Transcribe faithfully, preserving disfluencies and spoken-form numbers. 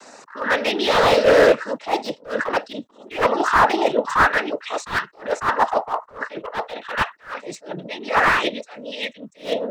มันไม่มีอะไรเลยคือแค่หยิบมือเข้ามากินเดี๋ยวลูกค้าไม่ให้ลูกค้านั่งอยู่แค่สามคนหรือสามแล้วเขาบอกให้ปกติขนาดนั้นที่สุดมันไม่มีอะไรในตอนนี้จริงๆ